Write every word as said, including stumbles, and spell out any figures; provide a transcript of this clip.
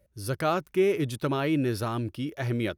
زکوٰۃ کے اجتماعی نظام کی اہمیت